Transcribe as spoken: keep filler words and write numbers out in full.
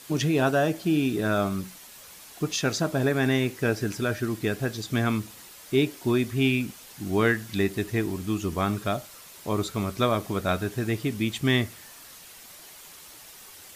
मुझे याद आया कि आ, कुछ अर्सा पहले मैंने एक सिलसिला शुरू किया था जिसमें हम एक कोई भी वर्ड लेते थे उर्दू ज़ुबान का और उसका मतलब आपको बताते थे। देखिए बीच में